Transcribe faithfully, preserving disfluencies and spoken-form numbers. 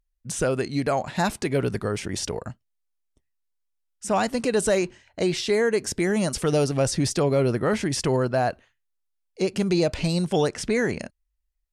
so that you don't have to go to the grocery store. So I think it is a, a shared experience for those of us who still go to the grocery store, that it can be a painful experience.